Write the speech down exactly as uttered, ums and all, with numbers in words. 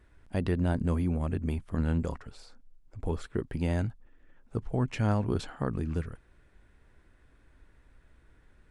I did not know he wanted me for an adulteress. The postscript began, "The poor child was hardly literate."